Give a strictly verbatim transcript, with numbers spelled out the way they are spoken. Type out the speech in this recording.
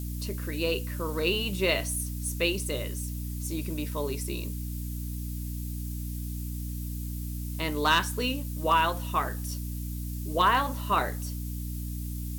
to create courageous spaces so you can be fully seen. And lastly, wild heart. Wild heart